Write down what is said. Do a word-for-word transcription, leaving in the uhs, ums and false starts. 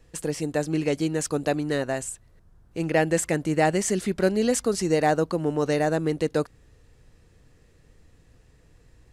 trescientas mil gallinas contaminadas. En grandes cantidades, el fipronil es considerado como moderadamente tóxico.